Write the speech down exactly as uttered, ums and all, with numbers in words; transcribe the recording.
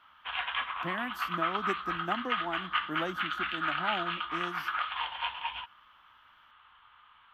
Parents know that the number one relationship in the home is